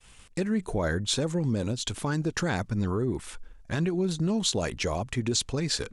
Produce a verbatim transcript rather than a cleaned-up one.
It required several minutes to find the trap in the roof, and it was no slight job to displace it.